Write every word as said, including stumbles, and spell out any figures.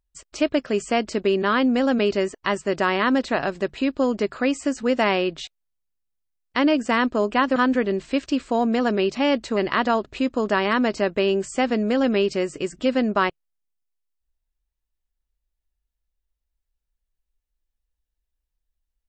typically said to be nine millimeters, as the diameter of the pupil decreases with age. An example gather one hundred fifty-four millimeters compared to an adult pupil diameter being seven millimeters is given by